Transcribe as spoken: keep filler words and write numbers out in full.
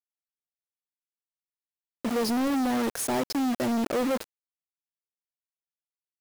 It was no more exciting than an over